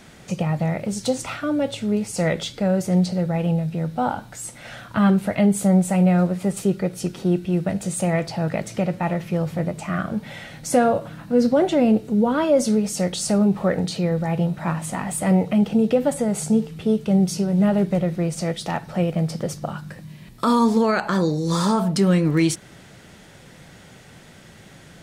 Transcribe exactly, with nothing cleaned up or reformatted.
together is just how much research goes into the writing of your books. Um, for instance, I know with The Secrets You Keep, you went to Saratoga to get a better feel for the town. So I was wondering, why is research so important to your writing process? And, and can you give us a sneak peek into another bit of research that played into this book? Oh, Laura, I love doing research.